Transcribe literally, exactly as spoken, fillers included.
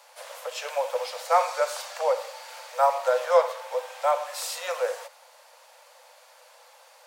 Почему? Потому что сам Господь нам дает, вот нам силы